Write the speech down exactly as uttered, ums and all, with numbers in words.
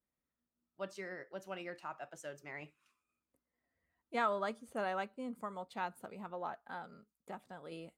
what's your what's one of your top episodes, Mary? Yeah, well, like you said, I like the informal chats that we have a lot. Um, definitely.